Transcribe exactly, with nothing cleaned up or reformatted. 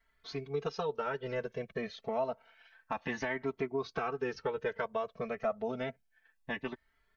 Sinto muita saudade, né, do tempo da escola. Apesar de eu ter gostado da escola ter acabado quando acabou, né? É aquilo